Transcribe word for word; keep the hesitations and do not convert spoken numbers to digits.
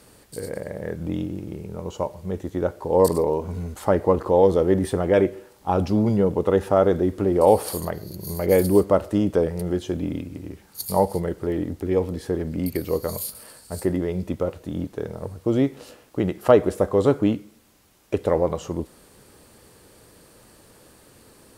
eh, di, non lo so, mettiti d'accordo, fai qualcosa, vedi se magari a giugno potrei fare dei playoff, ma, magari due partite invece di, no, come i, play, i playoff di Serie B che giocano anche di venti partite, una roba così. Quindi fai questa cosa qui e trova una soluzione.